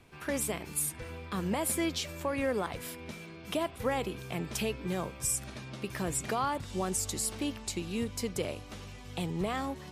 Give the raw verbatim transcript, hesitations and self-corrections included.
presents A Message for Your Life. Get ready and take notes, because God wants to speak to you today. And now,